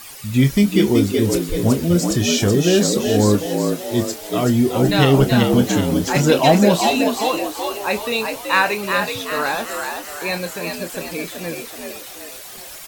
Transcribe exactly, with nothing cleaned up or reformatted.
Do you think it was it's pointless to show this, or it's are you okay no, with no, inflicting this? Because it almost. I think adding the stress and this anticipation is